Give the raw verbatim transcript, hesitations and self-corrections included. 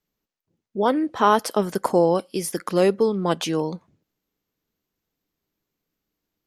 One part of the core is the global module.